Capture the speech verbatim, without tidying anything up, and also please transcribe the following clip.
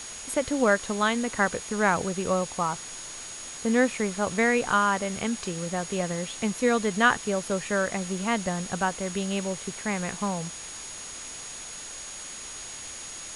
He set to work to line the carpet throughout with the oilcloth. The nursery felt very odd and empty without the others, and Cyril did not feel so sure as he had done about their being able to cram it home.